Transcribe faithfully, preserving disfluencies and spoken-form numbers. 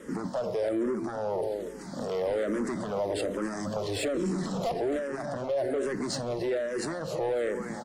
por parte del grupo, eh, obviamente que lo vamos a poner a disposición. Una de las primeras cosas que hice en el día de ayer fue